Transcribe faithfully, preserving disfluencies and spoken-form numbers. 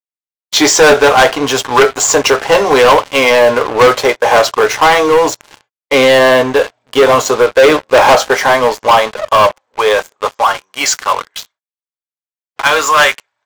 She said that I can just rip the center pinwheel and rotate the half square triangles and get them so that they the half square triangles lined up with the flying geese colors. I was like,